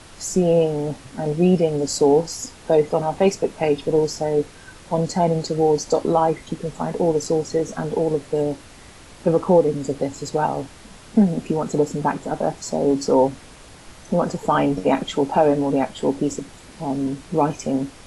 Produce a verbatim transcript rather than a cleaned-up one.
seeing and reading the source, both on our Facebook page but also on turning towards dot life. You can find all the sources and all of the, the recordings of this as well, if you want to listen back to other episodes, or you want to find the actual poem or the actual piece of um, writing